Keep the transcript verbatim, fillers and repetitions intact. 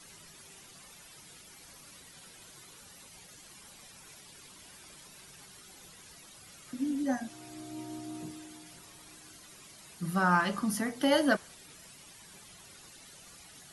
Vai, com certeza.